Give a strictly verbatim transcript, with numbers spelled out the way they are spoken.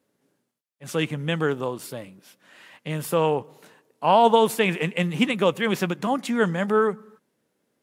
And so you can remember those things. And so all those things, and, and he didn't go through and he said, but don't you remember